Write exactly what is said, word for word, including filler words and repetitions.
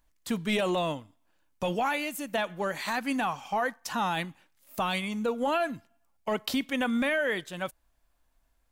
to be alone. But why is it that we're having a hard time finding the one or keeping a marriage and a